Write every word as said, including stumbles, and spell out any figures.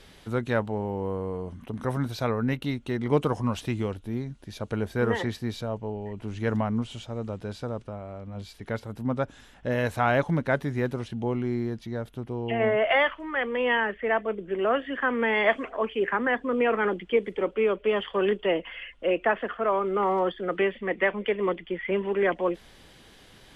εδώ και από το μικρόφωνο Θεσσαλονίκη και λιγότερο γνωστή γιορτή της απελευθέρωσής ναι. της από τους Γερμανούς το σαράντα τέσσερα από τα ναζιστικά στρατεύματα. Ε, θα έχουμε κάτι ιδιαίτερο στην πόλη έτσι, για αυτό το... Ε, έχουμε μία σειρά από εκδηλώσεις. Είχαμε, έχουμε, όχι είχαμε, έχουμε μία οργανωτική επιτροπή η οποία ασχολείται ε, κάθε χρόνο, στην οποία συμμετέχουν και δημοτικοί σύμβουλοι από